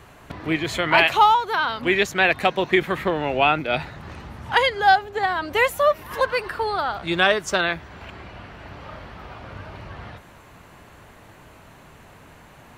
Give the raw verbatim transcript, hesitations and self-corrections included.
We just met. I called them. We just met a couple people from Rwanda. I love them. They're so flippin' cool. United Center.